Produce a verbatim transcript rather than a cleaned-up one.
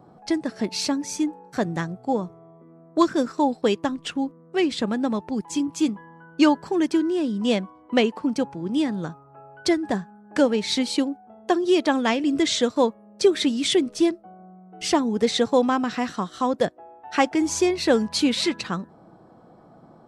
真的很伤心，很难过。我很后悔当初为什么那么不精进，有空了就念一念，没空就不念了。真的，各位师兄，当业障来临的时候，就是一瞬间。上午的时候，妈妈还好好的，还跟先生去市场。